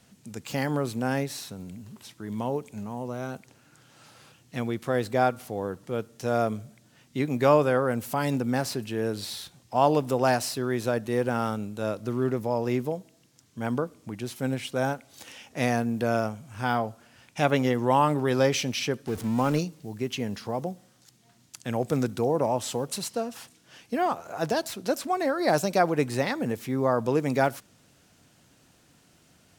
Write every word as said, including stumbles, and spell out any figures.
the camera's nice and it's remote and all that. And we praise God for it. But um, you can go there and find the messages. All of the last series I did on the, the root of all evil. Remember? We just finished that. And uh, how having a wrong relationship with money will get you in trouble and open the door to all sorts of stuff. You know, that's that's one area I think I would examine if you are believing God.